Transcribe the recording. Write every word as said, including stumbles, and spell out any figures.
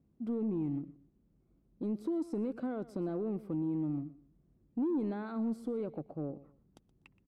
Duomienu. Ntoos ne carrot na wo mfoni no mu. Ni nyina ahosuo yɛ kokoo.